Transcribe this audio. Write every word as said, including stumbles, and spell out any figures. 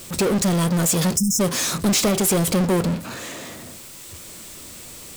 die Unterlagen aus ihrer Tasche und stellte sie auf den Boden.